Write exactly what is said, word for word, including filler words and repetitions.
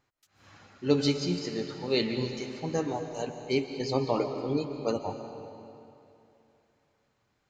L'objectif est de trouver l'unité fondamentale P présente dans le premier quadrant.